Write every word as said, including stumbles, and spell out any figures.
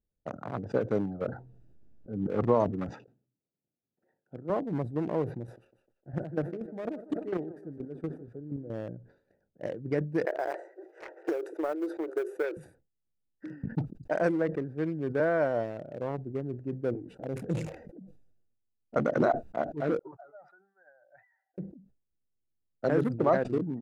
على فئة تانية بقى، ال الرعب مثلًا. الرعب مظلوم أوي في مصر. أنا في في مرّة أفتكر أقسم بالله شُفت فيلم آآ بجد لو تسمع عنه اسمه الدسّاس. قال لك الفيلم ده رعب جامد جدًا ومش عارف إيه. أنا لأ أنا وط أنا فيلم أنا شُفت معاك فيلم